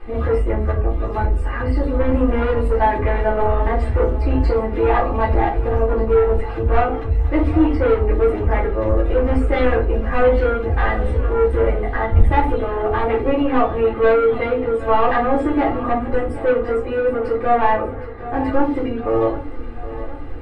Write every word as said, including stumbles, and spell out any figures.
In Christian for a couple of months, I was just really nervous about going along. I just thought the teacher would be out of my depth and I wouldn't be able to keep up. The teaching was incredible. It was so encouraging and supporting and accessible, and it really helped me grow in faith as well, and also get the confidence to just be able to go out and talk to people.